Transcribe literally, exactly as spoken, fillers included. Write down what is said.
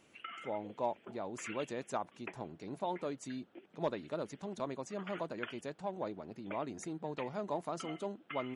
旺角有示威者集結同警方對峙，咁我哋而家就接通咗美國之音香港特約記者湯慧雲嘅電話連線報道香港反送中運